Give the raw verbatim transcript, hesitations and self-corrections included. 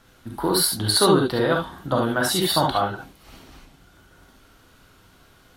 Une causse de sauveterre dans le Massif central.